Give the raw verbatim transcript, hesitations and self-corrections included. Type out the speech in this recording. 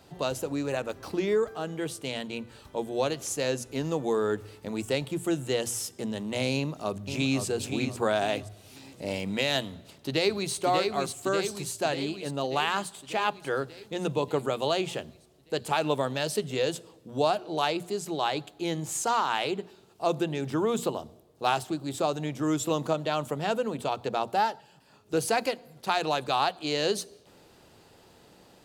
us that we would have a clear understanding of what it says in the Word. And we thank you for this. In the name of Jesus, of Jesus we pray. Amen. Today we start today our we, first we, study we, in the last chapter in the book of Revelation. The title of our message is, What Life is Like Inside of the New Jerusalem. Last week we saw the New Jerusalem come down from heaven. We talked about that. The second title I've got is,